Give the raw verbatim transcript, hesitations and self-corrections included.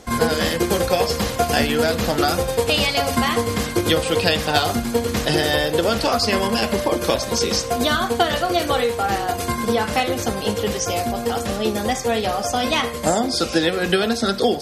Det här är podcast. Hej och välkomna. Hej allihopa. Josh och Kajfa här. Eh, det var ett tag sedan jag var med på podcasten sist. Ja, förra gången var det ju bara jag själv som introducerade podcasten. Och innan dess var det jag och sa ja. Ja, så det, det var nästan ett år